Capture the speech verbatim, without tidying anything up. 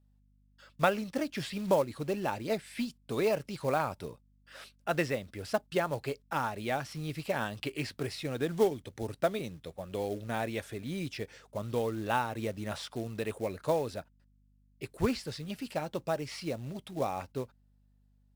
Ma l'intreccio simbolico dell'aria è fitto e articolato. Ad esempio, sappiamo che aria significa anche espressione del volto, portamento, quando ho un'aria felice, quando ho l'aria di nascondere qualcosa. E questo significato pare sia mutuato